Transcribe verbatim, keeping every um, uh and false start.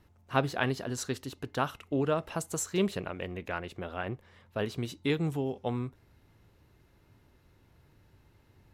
habe ich eigentlich alles richtig bedacht oder passt das Rähmchen am Ende gar nicht mehr rein, weil ich mich irgendwo um